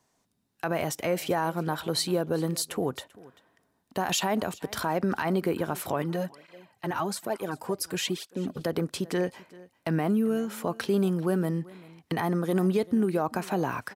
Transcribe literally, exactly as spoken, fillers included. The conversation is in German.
Aber erst elf Jahre nach Lucia Berlins Tod. Da erscheint auf Betreiben einiger ihrer Freunde eine Auswahl ihrer Kurzgeschichten unter dem Titel A Manual for Cleaning Women in einem renommierten New Yorker Verlag.